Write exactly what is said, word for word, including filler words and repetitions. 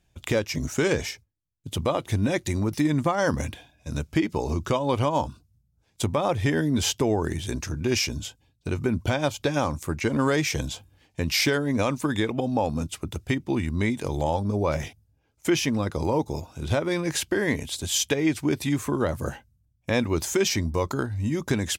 Catching fish, it's about connecting with the environment and the people who call it home. It's about hearing the stories and traditions that have been passed down for generations and sharing unforgettable moments with the people you meet along the way. Fishing like a local is having an experience that stays with you forever. And with Fishing Booker, you can experience